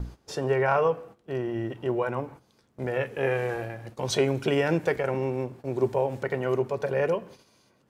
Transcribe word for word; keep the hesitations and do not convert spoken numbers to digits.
Se han llegado y, y bueno, me eh, conseguí un cliente que era un, un, grupo, un pequeño grupo hotelero